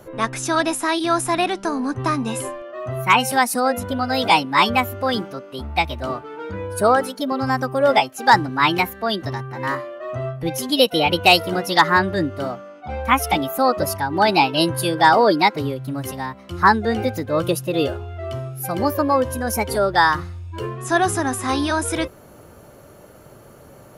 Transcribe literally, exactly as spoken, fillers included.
楽勝で採用されると思ったんです。最初は正直者以外マイナスポイントって言ったけど、正直者なところが一番のマイナスポイントだったな。ブチギレてやりたい気持ちが半分と、確かにそうとしか思えない連中が多いなという気持ちが半分ずつ同居してるよ。そもそもうちの社長が、そろそろ採用する